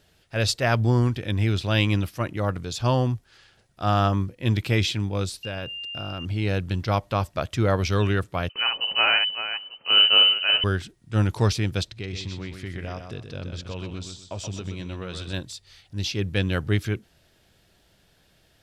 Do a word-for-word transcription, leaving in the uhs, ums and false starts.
had a stab wound, and he was laying in the front yard of his home. Um, indication was that um, he had been dropped off about two hours earlier by. Where during the course of the investigation, we figured out that uh, Miz Goley was also living in the residence, and that she had been there briefly